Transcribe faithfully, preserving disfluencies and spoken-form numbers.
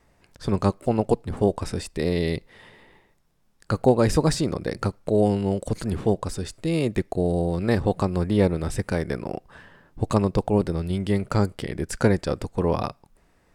その学校のことにフォーカスして、学校が忙しいので学校のことにフォーカスして、でこうね、他のリアルな世界での他のところでの人間関係で疲れちゃうところは